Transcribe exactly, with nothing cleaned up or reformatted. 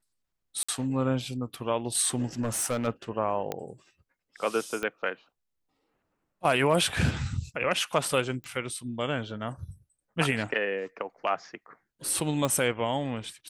Sumo de laranja natural ou sumo de maçã natural? Qual desses dois é que faz? Pá, eu acho que, pá, eu acho que quase toda a gente prefere o sumo de laranja, não? Acho Imagina, que é, que é o clássico. o sumo de maçã é bom, mas tipo,